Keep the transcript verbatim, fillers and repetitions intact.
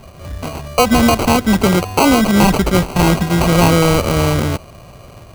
Op het moment gaat natuurlijk alle informatie terugkrijgen die zowel uh,